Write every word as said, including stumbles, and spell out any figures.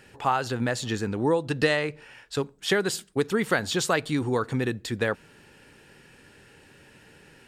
positive messages in the world today. So share this with three friends just like you who are committed to their